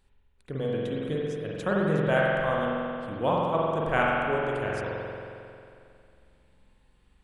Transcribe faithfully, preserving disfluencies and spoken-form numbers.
commanded Toothpins, and turning his back upon them, he walked up the path toward the castle.